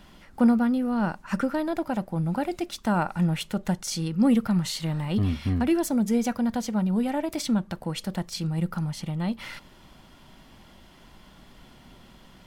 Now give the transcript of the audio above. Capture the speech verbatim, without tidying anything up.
この場には迫害などからこう逃れてきたあの人たちもいるかもしれない、うんうん、あるいはその脆弱な立場に追いやられてしまったこう人たちもいるかもしれない。